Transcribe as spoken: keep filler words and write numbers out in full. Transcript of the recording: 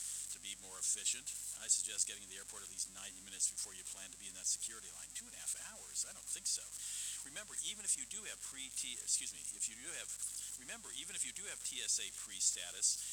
To be more efficient, I suggest getting to the airport at least ninety minutes before you plan to be in that security line. Two and a half hours? I don't think so. Remember, even if you do have pre-T, excuse me, if you do have, remember, even if you do have T S A pre-status,